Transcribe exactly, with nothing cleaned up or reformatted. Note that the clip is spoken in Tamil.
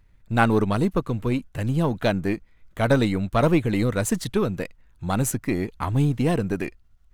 நான் ஒரு மலைப்பக்கம் போய் தனியா உட்கார்ந்து கடலையும் பறவைகளையும் ரசிச்சுட்டு வந்தேன். மனசுக்கு அமைதியா இருந்தது.